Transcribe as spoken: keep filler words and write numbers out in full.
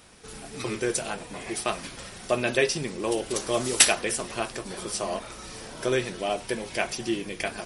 คอมพิวเตอร์จะอ่านออกมาให้ฟังตอนนั้นได้ที่หนึ่งโลกแล้วก็มีโอกาสได้สัมภาษณ์กับ Microsoft ก็เลยเห็นว่าเป็นโอกาสที่ดีในการหา